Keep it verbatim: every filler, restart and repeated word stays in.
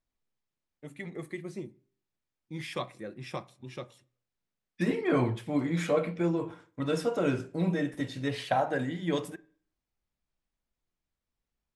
Eu fiquei, eu fiquei, tipo assim, em choque, tá ligado? Em choque, em choque. Sim, meu, tipo, em choque pelo, por dois fatores. Um dele ter te deixado ali e outro.